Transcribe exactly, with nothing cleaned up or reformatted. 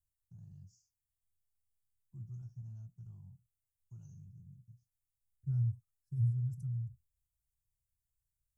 es cultura general, pero fuera de mis límites. Claro, sí, honestamente.